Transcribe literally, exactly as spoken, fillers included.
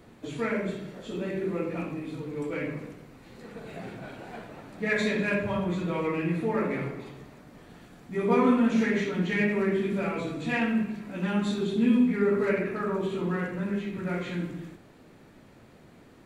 His friends, so they could run companies that would go bankrupt. Gas at that point was one dollar ninety-four a gallon. The Obama administration in January two thousand ten announces new bureaucratic hurdles to American energy production